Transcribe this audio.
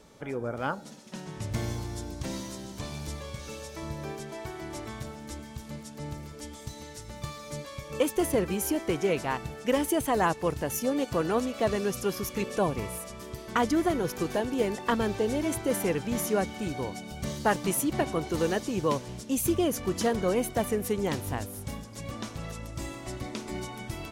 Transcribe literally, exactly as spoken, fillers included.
¿verdad? Este servicio te llega gracias a la aportación económica de nuestros suscriptores. Ayúdanos tú también a mantener este servicio activo. Participa con tu donativo y sigue escuchando estas enseñanzas.